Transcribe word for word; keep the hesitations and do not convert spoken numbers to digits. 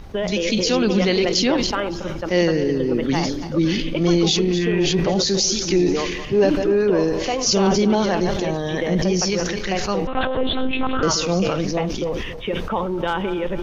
L'écriture, le goût de la lecture, euh, oui, oui, mais je, je pense aussi que peu à peu, euh, si on démarre avec un, un désir très très fort, par exemple,